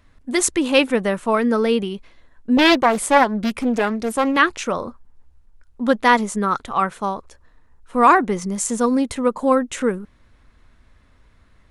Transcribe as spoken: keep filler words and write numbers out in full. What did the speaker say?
This behavior, therefore, in the lady may by some be condemned as unnatural. But that is not our fault, for our business is only to record truth.